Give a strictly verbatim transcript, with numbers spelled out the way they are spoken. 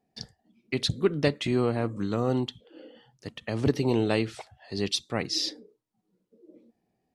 It's good that you have learned that everything in life has its price.